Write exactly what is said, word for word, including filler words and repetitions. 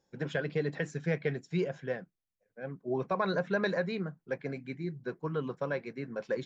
ما اكدبش عليك، هي اللي تحس فيها كانت في افلام، فاهم؟ وطبعا الافلام القديمه، لكن الجديد كل اللي طالع جديد ما تلاقيش